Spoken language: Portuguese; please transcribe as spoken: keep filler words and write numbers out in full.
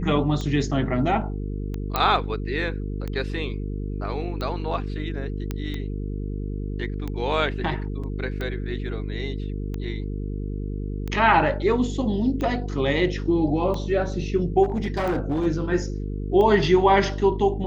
alguma sugestão aí pra andar? Ah, vou ter. Só que assim, dá um, dá um norte aí, né? O que, que, que, que tu gosta, o que, que tu prefere ver geralmente? E aí? Cara, eu sou muito eclético, eu gosto de assistir um pouco de cada coisa, mas hoje eu acho que eu tô com